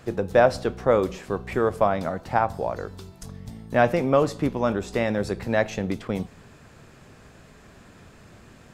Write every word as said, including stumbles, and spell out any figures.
the best approach for purifying our tap water. Now, I think most people understand there's a connection between